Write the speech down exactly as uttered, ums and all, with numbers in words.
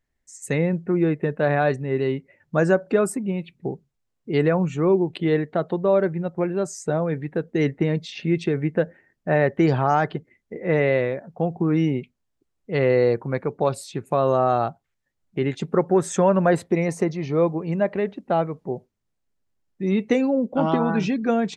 cento e oitenta reais nele aí. Mas é porque é o seguinte, pô. Ele é um jogo que ele tá toda hora vindo atualização, evita ter, ele tem anti-cheat, evita é, ter hack, é, concluir, é, como é que eu posso te falar? Ele te proporciona uma experiência de jogo inacreditável, pô. E tem um conteúdo Ah, gigante